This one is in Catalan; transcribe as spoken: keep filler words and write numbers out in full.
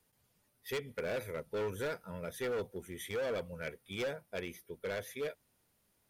Sempre es recolza en la seva oposició a la monarquia, aristocràcia.